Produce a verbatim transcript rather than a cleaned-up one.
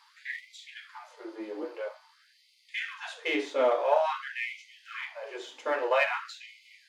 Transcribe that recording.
through the window. This piece uh, all underneath, I just turn the light on so